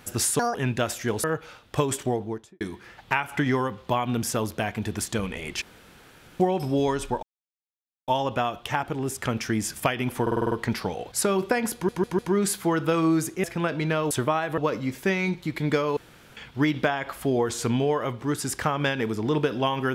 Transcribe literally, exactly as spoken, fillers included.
the sole industrial post-World War Two, after Europe bombed themselves back into the Stone Age. World wars were all about capitalist countries fighting for control. So thanks Bruce for those. It can let me know, Survivor, what you think. You can go read back for some more of Bruce's comment. It was a little bit longer